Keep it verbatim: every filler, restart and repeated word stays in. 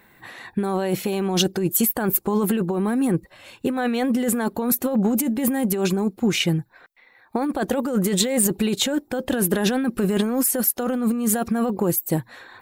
Новая фея может уйти с танцпола в любой момент, и момент для знакомства будет безнадежно упущен. Он потрогал диджея за плечо, тот раздраженно повернулся в сторону внезапного гостя.